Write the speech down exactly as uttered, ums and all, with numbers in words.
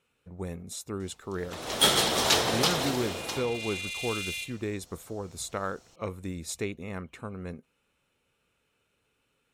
wins through his career. The interview with Phil was recorded a few days before the start of the State Am tournament